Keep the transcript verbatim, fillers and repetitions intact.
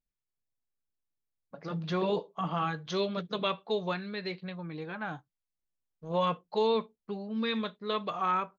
मतलब जो, हाँ जो मतलब आपको वन में देखने को मिलेगा ना, वो आपको टू में मतलब आप